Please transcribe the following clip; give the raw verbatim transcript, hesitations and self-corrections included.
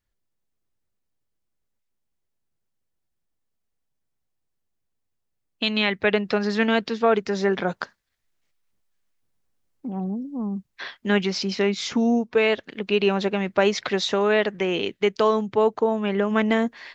Genial, pero entonces uno de tus favoritos es el rock. Mm. No, yo sí soy súper, lo que diríamos acá en mi país, crossover, de, de todo un poco, melómana.